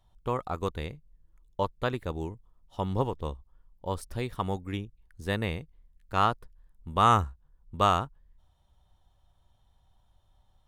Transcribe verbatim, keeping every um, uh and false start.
ৰ আগতে অট্টালিকাবোৰ সম্ভৱতঃ অস্থায়ী সামগ্ৰী যেনে কাঠ, বাঁহ বা